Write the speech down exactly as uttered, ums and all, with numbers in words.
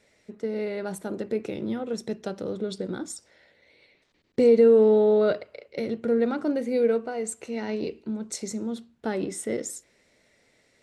bastante bastante pequeño respecto a todos los demás. Pero el problema con decir Europa es que hay muchísimos países